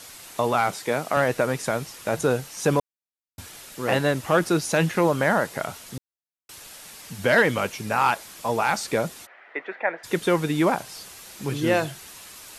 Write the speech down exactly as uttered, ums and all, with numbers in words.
Alaska. All right, that makes sense. That's a similar. Right. And then parts of Central America. Very much not Alaska. It just kind of skips over the U S, which yeah. is